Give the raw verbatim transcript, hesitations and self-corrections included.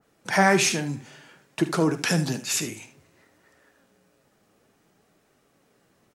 passion to codependency.